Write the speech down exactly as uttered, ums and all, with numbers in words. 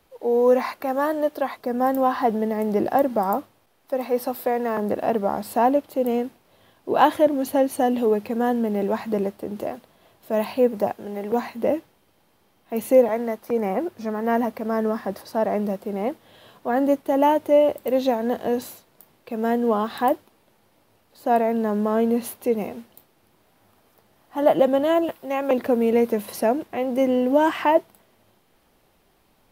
ورح كمان نطرح كمان واحد من عند الأربعة، فرح يصفعنا عند الأربعة سالب اثنين. وآخر مسلسل هو كمان من الوحدة للتنتين، فرح يبدأ من الوحدة هيصير عندنا اثنين، جمعنا لها كمان واحد فصار عندها اثنين، وعند الثلاثة رجع نقص كمان واحد صار عندنا ماينس اثنين. هلأ لما نعمل cumulative sum عند الواحد